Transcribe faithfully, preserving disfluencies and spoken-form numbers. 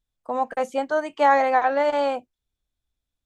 Como que siento de que agregarle